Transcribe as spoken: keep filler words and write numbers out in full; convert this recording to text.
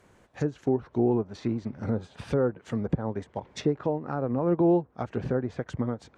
his fourth goal of the season and his third from the penalty spot. Shea Cullen had another goal after thirty-six minutes